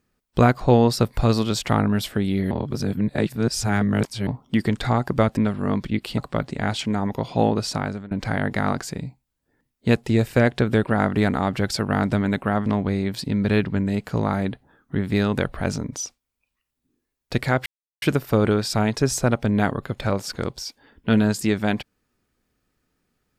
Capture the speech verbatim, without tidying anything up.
Black holes have puzzled astronomers for years. You can talk about the room, but you can't talk about the astronomical hole the size of an entire galaxy. Yet the effect of their gravity on objects around them and the gravitational waves emitted when they collide reveal their presence. To capture the photos, scientists set up a network of telescopes known as the Event